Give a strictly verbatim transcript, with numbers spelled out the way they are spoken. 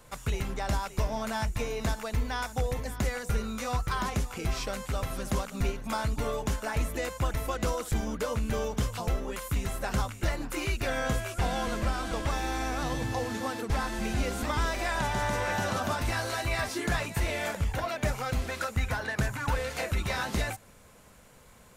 A plain gal are gone again, and when I go, it's tears in your eye. Patient love is what make man grow. Lies they put for those who don't know how it feels to have plenty girls all around the world. Only one to rock me is my girl. I love a gal and yeah, she right here. Hold up your hand, pick up the gal them everywhere. Every gal just